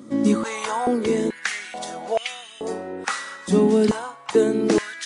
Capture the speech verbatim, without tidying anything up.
你会永远陪着我，做我的更多